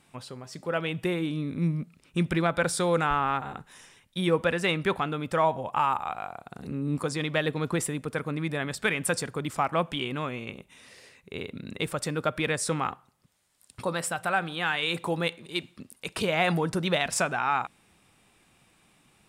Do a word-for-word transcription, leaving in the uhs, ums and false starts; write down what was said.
insomma, sicuramente in, in prima persona. Io, per esempio, quando mi trovo a in occasioni belle come queste di poter condividere la mia esperienza, cerco di farlo a pieno e, e, e facendo capire, insomma, com'è stata la mia e come e, e che è molto diversa da